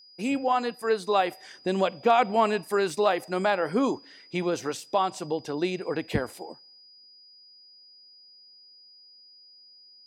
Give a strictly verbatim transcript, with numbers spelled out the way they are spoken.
he wanted for his life than what God wanted for his life, no matter who he was responsible to lead or to care for.